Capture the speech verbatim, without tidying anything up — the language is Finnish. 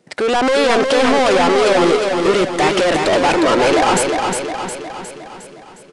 Kyllä meidän keho ja mieli yrittää kertoa varmaan meille asiaa.